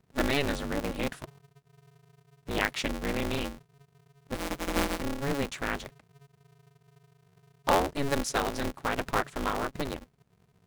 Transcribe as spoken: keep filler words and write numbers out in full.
The manners are really hateful. The action really mean. And really tragic. All in themselves and quite apart from our opinion.